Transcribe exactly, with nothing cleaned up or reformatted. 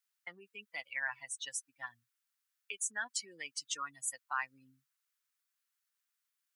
and we think that era has just begun. It's not too late to join us at Firene.